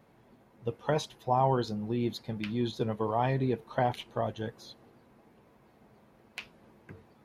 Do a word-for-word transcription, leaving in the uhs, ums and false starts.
The pressed flowers and leaves can be used in a variety of craft projects.